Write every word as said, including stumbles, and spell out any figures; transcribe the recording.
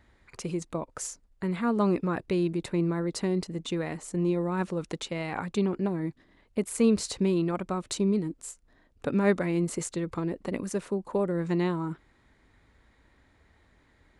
to his box, and how long it might be between my return to the Jewess and the arrival of the chair I do not know. It seemed to me not above two minutes, but Mowbray insisted upon it that it was a full quarter of an hour.